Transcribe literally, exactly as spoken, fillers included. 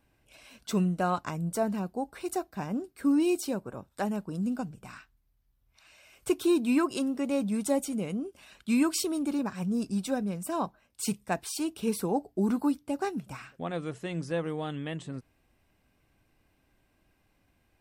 좀 더 안전하고 쾌적한 교외 지역으로 떠나고 있는 겁니다. 특히 뉴욕 인근의 뉴저지는 뉴욕 시민들이 많이 이주하면서 집값이 계속 오르고 있다고 합니다. One of the things everyone mentions